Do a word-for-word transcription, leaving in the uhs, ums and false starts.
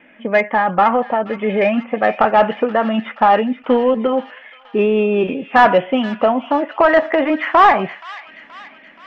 que vai estar abarrotado de gente, você vai pagar absurdamente caro em tudo, e sabe assim? Então são escolhas que a gente faz.